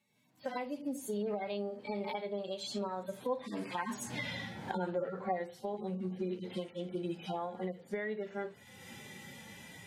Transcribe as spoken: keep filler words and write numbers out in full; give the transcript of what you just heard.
So as you can see, writing and editing H T M L is a full-time task um, that requires full and complete attention to detail, and it's very different